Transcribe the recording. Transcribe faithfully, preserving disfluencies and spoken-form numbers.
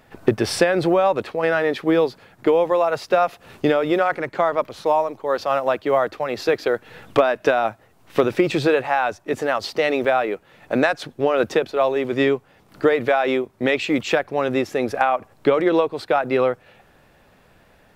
It descends well. The twenty-nine inch wheels go over a lot of stuff. You know, you're not going to carve up a slalom course on it like you are a twenty-sixer, but uh, for the features that it has, it's an outstanding value. And that's one of the tips that I'll leave with you. Great value. Make sure you check one of these things out. Go to your local Scott dealer.